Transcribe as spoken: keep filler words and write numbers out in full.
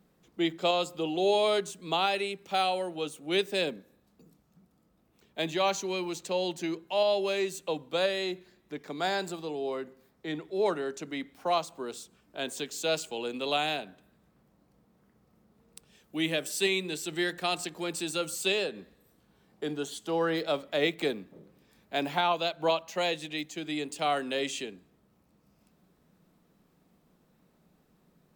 because the Lord's mighty power was with him. And Joshua was told to always obey the commands of the Lord in order to be prosperous and successful in the land. We have seen the severe consequences of sin in the story of Achan and how that brought tragedy to the entire nation.